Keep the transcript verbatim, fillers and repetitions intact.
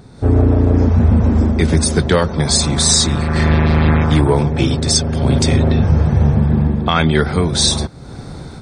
If it's the darkness you seek, you won't be disappointed. I'm your host,